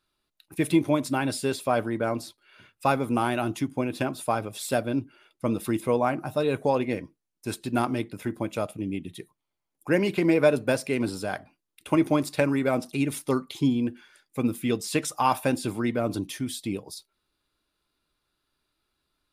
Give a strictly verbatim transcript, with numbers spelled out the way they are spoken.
fifteen points, nine assists, five rebounds, five of nine on two-point attempts, five of seven from the free throw line. I thought he had a quality game. Just did not make the three-point shots when he needed to. Graham Ike may have had his best game as a Zag. twenty points, ten rebounds, eight of thirteen from the field, six offensive rebounds, and two steals.